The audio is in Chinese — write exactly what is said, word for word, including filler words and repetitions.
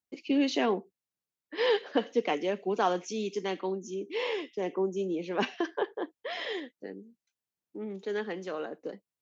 Q Q 炫舞，就感觉古早的记忆正在攻击，正在攻击你是吧？对，嗯，真的很久了，对。